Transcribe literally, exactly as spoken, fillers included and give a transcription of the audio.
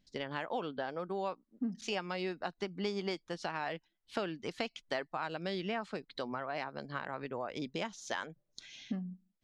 i den här åldern. Och då mm. ser man ju att det blir lite så här följdeffekter på alla möjliga sjukdomar och även här har vi då I B S:en. Mm.